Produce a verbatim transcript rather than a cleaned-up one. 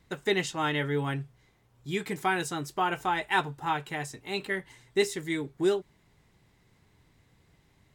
the finish line, everyone. You can find us on Spotify, Apple Podcasts, and Anchor. This review will